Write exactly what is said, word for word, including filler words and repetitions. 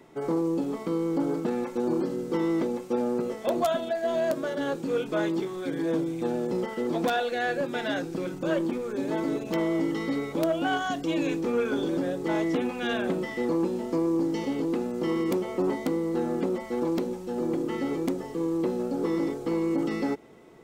Obalga manatul bajure Obalga manatul bajure Ola tigitul bajinga